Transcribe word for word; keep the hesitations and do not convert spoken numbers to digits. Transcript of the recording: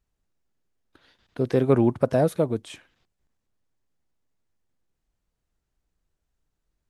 तो तेरे को रूट पता है उसका कुछ?